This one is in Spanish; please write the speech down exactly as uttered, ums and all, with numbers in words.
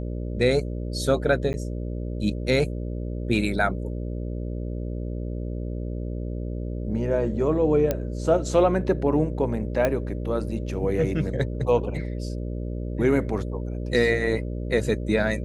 de Sócrates y E. Pirilampo. Mira, yo lo voy a... So, solamente por un comentario que tú has dicho, voy a irme por Sócrates. Voy a irme por Sócrates. Eh, efectivamente.